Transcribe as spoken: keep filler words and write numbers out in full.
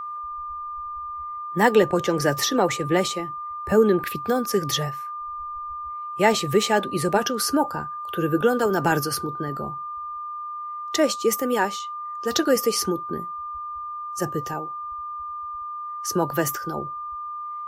Nagle pociąg zatrzymał się w lesie, pełnym kwitnących drzew. Jaś wysiadł i zobaczył smoka, który wyglądał na bardzo smutnego. — Cześć, jestem Jaś. Dlaczego jesteś smutny? — zapytał. Smok westchnął.